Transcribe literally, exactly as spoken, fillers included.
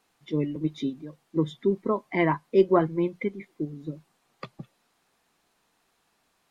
e l'omicidio, lo stupro era egualmente diffuso.